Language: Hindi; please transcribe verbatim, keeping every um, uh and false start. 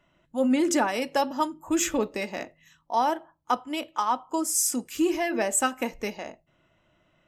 वो मिल जाए तब हम खुश होते हैं और अपने आप को सुखी है वैसा कहते हैं।